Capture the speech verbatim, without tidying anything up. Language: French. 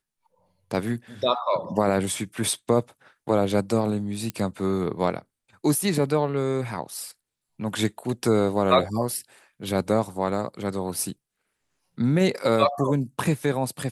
T'as vu? D'accord. Voilà, je suis plus pop. Voilà, j'adore les musiques un peu. Voilà. Aussi, j'adore le house. Donc, j'écoute, euh, voilà, le D'accord. house. J'adore, voilà, j'adore aussi. Mais euh, pour une préférence,